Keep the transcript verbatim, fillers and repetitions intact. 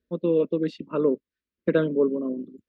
মতো অত বেশি ভালো সেটা আমি বলব না বন্ধু।